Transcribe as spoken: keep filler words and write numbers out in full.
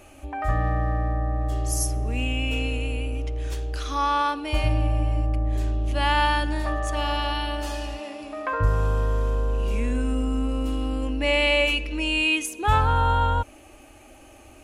Sweet comic Valentine, you make me smile.